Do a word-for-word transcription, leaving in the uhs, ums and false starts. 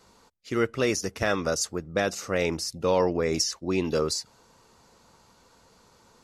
He replaced the canvas with bed frames, doorways, windows.